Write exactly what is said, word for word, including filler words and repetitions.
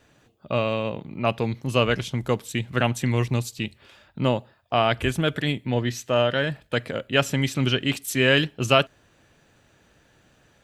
uh, na tom záverečnom kopci v rámci možností. No a keď sme pri Movistare, tak ja si myslím, že ich cieľ za